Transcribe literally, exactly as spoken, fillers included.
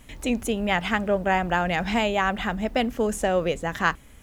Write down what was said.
จริงๆเนี่ยทางโรงแรมเราเนี่ยพยายามทำให้เป็น full service อะค่ะ